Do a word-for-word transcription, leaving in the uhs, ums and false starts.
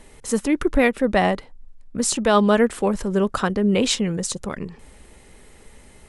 As the three prepared for bed, Mister Bell muttered forth a little condemnation of Mister Thornton.